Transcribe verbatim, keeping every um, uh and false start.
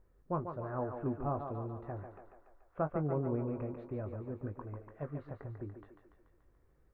Once an owl flew past a winged terrace, flapping one wing against the other rhythmically at every second beat.